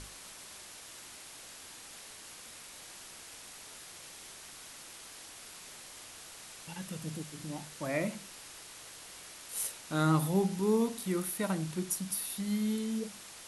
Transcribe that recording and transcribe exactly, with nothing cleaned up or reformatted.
Attends, attends, attends. Ouais. Un robot qui a offert à une petite fille